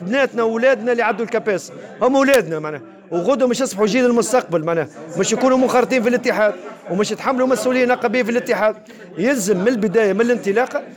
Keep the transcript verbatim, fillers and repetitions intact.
بناتنا واولادنا اللي عدوا الكباس هم اولادنا معناها، وغدوا مش يصبحوا جيل المستقبل معناها، مش يكونوا منخرطين في الاتحاد ومش يتحملوا مسؤوليه نقابيه في الاتحاد. يلزم من البدايه من الانطلاقه